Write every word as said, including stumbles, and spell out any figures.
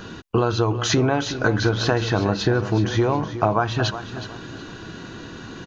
Les auxines exerceixen la seva funció a baixes